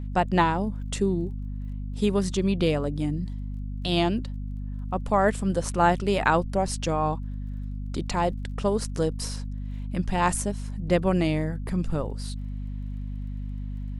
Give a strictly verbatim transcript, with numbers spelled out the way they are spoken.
But now, too, he was Jimmie Dale again, and, apart from the slightly outthrust jaw, the tight, closed lips, impassive, debonair, composed.